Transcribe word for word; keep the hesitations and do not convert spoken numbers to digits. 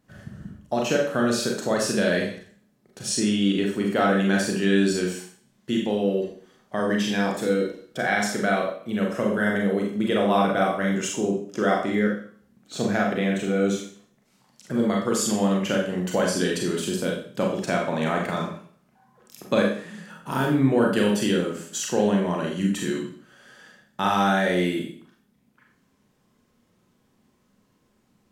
I'll check Chronosphere twice a day to see if we've got any messages, if people are reaching out to, to ask about, you know, programming. We, we get a lot about Ranger School throughout the year, so I'm happy to answer those. And then my personal one I'm checking twice a day too. It's just that double tap on the icon. But I'm more guilty of scrolling on a YouTube. I